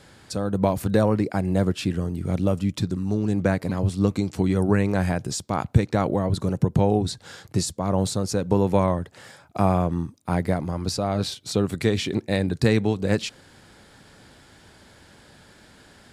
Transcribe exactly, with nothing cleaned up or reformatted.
Concerned about fidelity, I never cheated on you. I loved you to the moon and back, and I was looking for your ring. I had the spot picked out where I was going to propose, this spot on Sunset Boulevard. Um, I got my massage certification and the table. That